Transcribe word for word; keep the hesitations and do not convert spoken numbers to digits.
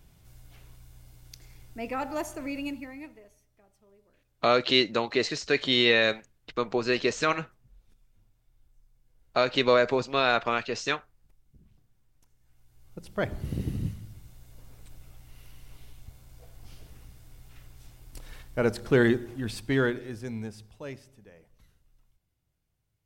May God bless the reading and hearing of this, God's holy word. Ah, ok, donc est-ce que c'est toi qui, euh, qui peux me poser des questions, là? Ah, ok, bon, ben, pose-moi la première question. Let's pray. God, it's clear your spirit is in this place today.